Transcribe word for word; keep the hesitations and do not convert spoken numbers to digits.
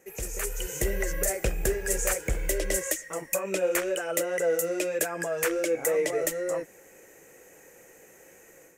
Business back to business, back to business. I'm from the hood, I love the hood, I'm a hood baby.